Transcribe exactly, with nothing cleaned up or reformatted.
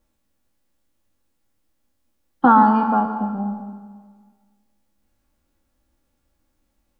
हाँ ये बात तो है।